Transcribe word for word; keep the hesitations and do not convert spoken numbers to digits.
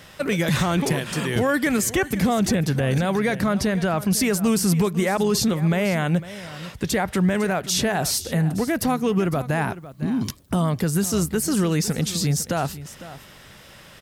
We got content to do. We're going to skip the content today. Now, we got content uh, from C S Lewis's book, The Abolition of Man, the chapter Men Without Chest, and we're going to talk a little bit about that, because um, this is this is really some interesting stuff.